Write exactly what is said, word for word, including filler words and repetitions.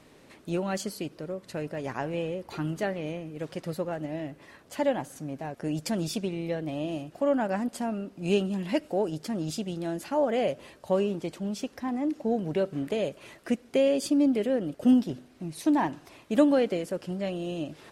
이용하실 수 있도록 저희가 야외 광장에 이렇게 도서관을 차려놨습니다. 그 이천이십일 년에 코로나가 한참 유행을 했고 이천이십이 년 사월에 거의 이제 종식하는 그 무렵인데 그때 시민들은 공기, 순환 이런 거에 대해서 굉장히